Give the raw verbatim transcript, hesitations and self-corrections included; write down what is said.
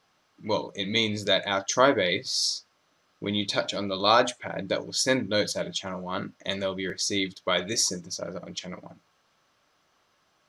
well, it means that our Tribase, when you touch on the large pad, that will send notes out of channel one, and they'll be received by this synthesizer on channel one.